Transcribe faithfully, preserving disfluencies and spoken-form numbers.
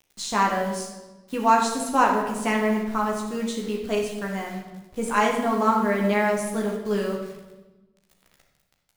Shadows. He watched the spot where Cassandra had promised food should be placed for him, his eyes no longer a narrow slit of blue,